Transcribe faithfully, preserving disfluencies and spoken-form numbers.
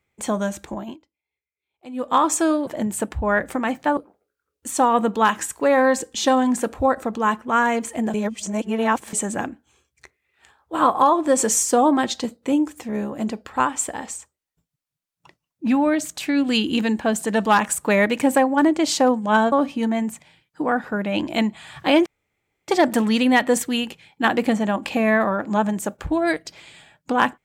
till this point. And you also, in support for my fellow, saw the black squares showing support for Black lives and the racism. Wow, all of this is so much to think through and to process. Yours truly even posted a black square because I wanted to show love to humans who are hurting. And I ended up deleting that this week, not because I don't care or love and support Black